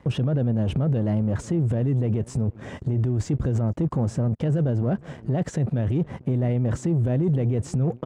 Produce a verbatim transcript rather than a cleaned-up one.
au schéma d'aménagement de la M R C Vallée de la Gatineau. Les dossiers présentés concernent Casabazois, Lac-Sainte-Marie et la M R C Vallée de la Gatineau